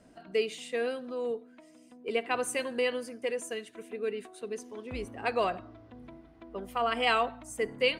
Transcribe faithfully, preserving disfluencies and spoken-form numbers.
deixando... Ele acaba sendo menos interessante para o frigorífico sob esse ponto de vista. Agora, vamos falar real, setenta